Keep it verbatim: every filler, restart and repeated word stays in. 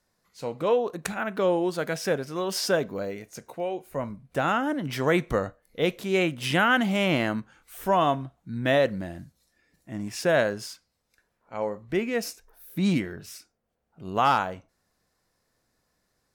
So go, it kind of goes, like I said, it's a little segue. It's a quote from Don Draper, a k a. John Hamm from Mad Men. And he says, our biggest fears lie